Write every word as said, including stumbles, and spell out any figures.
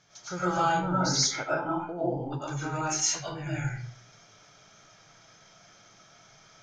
provide most but not all of the rights of merit.